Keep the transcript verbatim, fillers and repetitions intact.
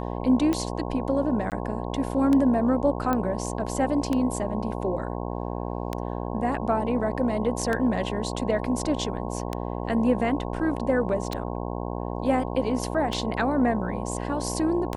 induced the people of America to form the memorable Congress of seventeen seventy-four. That body recommended certain measures to their constituents, and the event proved their wisdom. Yet it is fresh in our memories how soon the